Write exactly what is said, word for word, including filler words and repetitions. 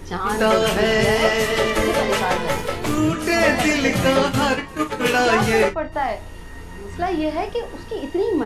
तो है टूटे दिल का हर टुकड़ा ये पड़ता है। मसला ये है कि उसकी इतनी